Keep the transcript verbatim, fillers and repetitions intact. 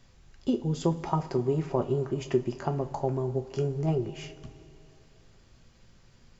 It also paved the way for English to become a common working language.